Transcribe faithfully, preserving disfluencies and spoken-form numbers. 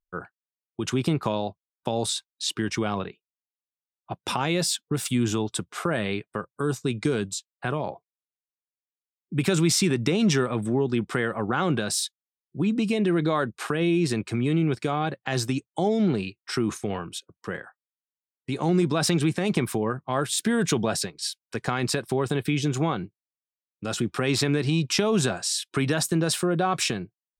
which we can call false spirituality, a pious refusal to pray for earthly goods at all. Because we see the danger of worldly prayer around us, we begin to regard praise and communion with God as the only true forms of prayer. The only blessings we thank Him for are spiritual blessings, the kind set forth in Ephesians one. Thus we praise Him that He chose us, predestined us for adoption,